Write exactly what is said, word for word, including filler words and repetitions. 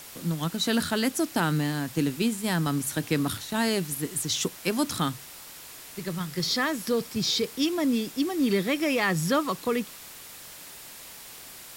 נורא קשה לחלץ אותה מהטלוויזיה, מהמשחקי מחשב, זה, זה שואב אותך. זה גם הרגשה הזאת שאם אני, אם אני לרגע יעזוב, הכל